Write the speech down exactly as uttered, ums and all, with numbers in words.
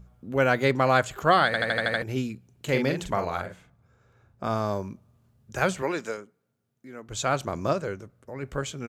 when I gave my life to Christ and he came, came into, into my life, life um, that was really the, you know, besides my mother, the only person